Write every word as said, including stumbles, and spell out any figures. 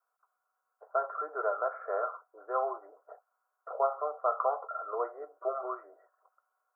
cinq rue de la Machère, zéro huit, trois cent cinquante à Noyer-Pont-Maugis.